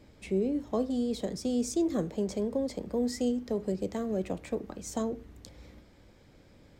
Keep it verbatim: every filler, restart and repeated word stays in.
主可以嘗試先行聘請工程公司到佢嘅單位作出維修。